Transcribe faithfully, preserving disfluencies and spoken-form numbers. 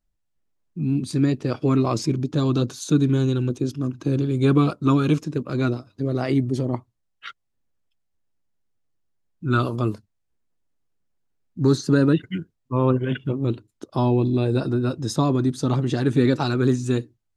م- سمعت حوار العصير بتاعه ده، تتصدم يعني لما تسمع. بتهيألي الإجابة لو عرفت تبقى جدع، تبقى لعيب بصراحة. لا غلط. بص بقى يا باشا. اه يا باشا غلط. اه والله، لا ده, ده دي صعبة دي بصراحة، مش عارف هي جت على بالي ازاي.